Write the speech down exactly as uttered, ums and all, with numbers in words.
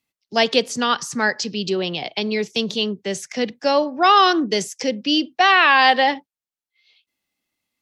like it's not smart to be doing it. And you're thinking, this could go wrong. This could be bad.